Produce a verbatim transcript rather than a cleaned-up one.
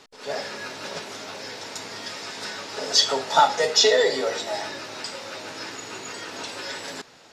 Okay. Let's go pop that cherry of yours now.